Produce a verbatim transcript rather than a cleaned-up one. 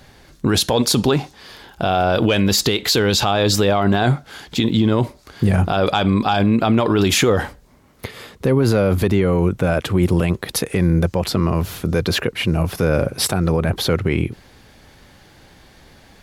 responsibly uh, when the stakes are as high as they are now? Do you, you know? Yeah. Uh, I'm I'm I'm not really sure. There was a video that we linked in the bottom of the description of the standalone episode we